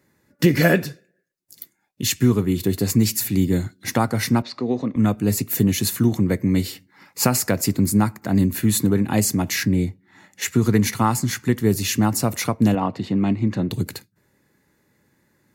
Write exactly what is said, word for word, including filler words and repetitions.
Dickhead! Ich spüre, wie ich durch das Nichts fliege. Starker Schnapsgeruch und unablässig finnisches Fluchen wecken mich. Saskia zieht uns nackt an den Füßen über den Eismatschschnee. Ich spüre den Straßensplit, wie er sich schmerzhaft schrapnellartig in meinen Hintern drückt.